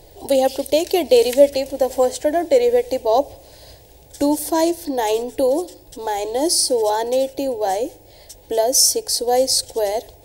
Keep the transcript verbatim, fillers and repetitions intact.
we have to take a derivative, the first order derivative of two five nine two minus one eighty y plus six y square